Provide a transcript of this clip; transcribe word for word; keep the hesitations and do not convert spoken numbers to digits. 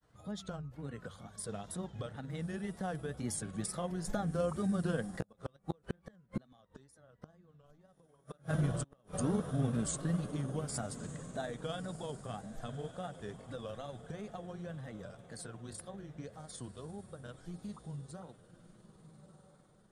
خۆشتان بۆرێکە خاسراتۆ بەرهەمهێنەری تایبەتی سرویس خاوەنستان دەردۆ مدرن کە بەکەڵک وەرگرتن لە مادەی سەرەتایی و نایابەوە بەرهەمی جوور بۆ نووسینی ئێوە ساز دەکەن. دایکان و باوکان هەموو کاتێک دڵەڕاوکەی ئەوەیان هەیە کە سرویس خەوێکی ئاسوودە و بە نرخێکی کونجاو